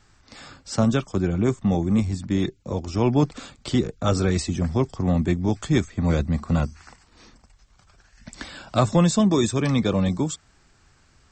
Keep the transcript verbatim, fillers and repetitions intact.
санҷар қодиралиев муовини ҳизби оғжол буд, ки аз раиси ҷумҳур Қурмонбек Боқиев ҳимоят мекунад. афғонистон бо изҳори нигаронӣ гуфт